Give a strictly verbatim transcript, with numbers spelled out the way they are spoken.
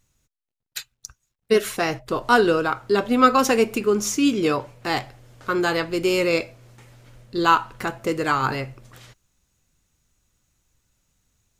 Perfetto. Allora, la prima cosa che ti consiglio è andare a vedere la cattedrale.